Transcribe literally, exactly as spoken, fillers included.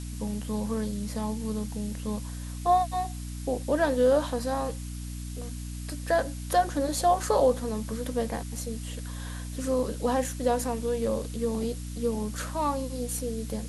工作或者营销部的工作。哦，我我感觉好像，单单纯的销售我可能不是特别感兴趣，就是我还是比较想做有有一有创意性一点